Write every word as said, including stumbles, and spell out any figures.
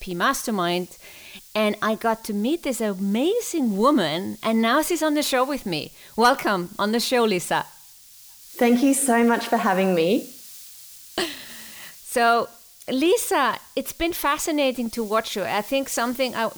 P Mastermind. And I got to meet this amazing woman, and now she's on the show with me. Welcome on the show, Lisa. Thank you so much for having me. So, Lisa, it's been fascinating to watch you. I think something I